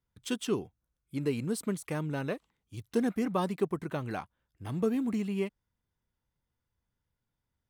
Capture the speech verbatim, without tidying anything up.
அச்சச்சோ! இந்த இன்வெஸ்ட்மெண்ட் ஸ்கேம்லால இத்தன பேர் பாதிக்கப்பட்டிருக்காங்களா, நம்பவே முடியலையே!